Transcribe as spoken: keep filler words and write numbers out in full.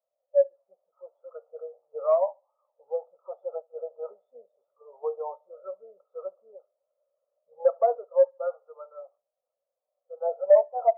même ici qu'il faut se retirer d'Iran, ou bien qu'il faut se retirer de Russie, c'est ce que nous voyons aussi aujourd'hui, il se retire. Il n'a pas de grande marge de manœuvre. Ça n'a pas